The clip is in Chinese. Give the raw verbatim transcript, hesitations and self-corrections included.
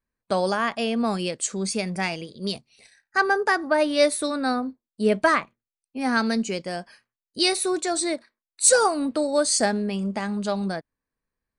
哆啦 A 梦也出现在里面。他们拜不拜耶稣呢？也拜，因为他们觉得耶稣就是众多神明当中的